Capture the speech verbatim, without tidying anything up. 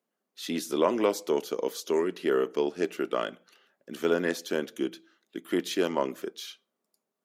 She is the long-lost daughter of storied hero Bill Heterodyne and villainess-turned-good Lucretia Mongvich.